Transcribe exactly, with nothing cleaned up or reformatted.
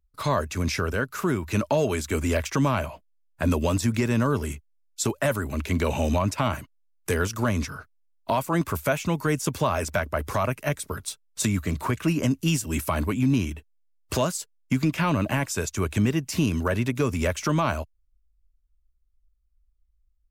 card to ensure their crew can always go the extra mile. And the ones who get in early so everyone can go home on time. There's Grainger, offering professional-grade supplies backed by product experts so you can quickly and easily find what you need. Plus, you can count on access to a committed team ready to go the extra mile.